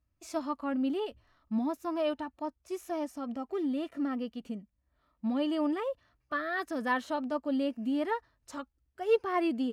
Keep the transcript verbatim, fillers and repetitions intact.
सहकर्मीले मसँग एउटा पच्चिस सय शब्दको लेख मागेकी थिइन्। मैले उनलाई पाँच हजार शब्दको लेख दिएर छक्कै पारिदिएँ।